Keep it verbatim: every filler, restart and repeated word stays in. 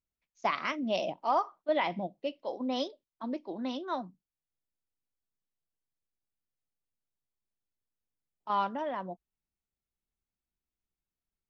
Sả, nghệ, ớt với lại một cái củ nén. Ông biết củ nén không? Ờ, nó là một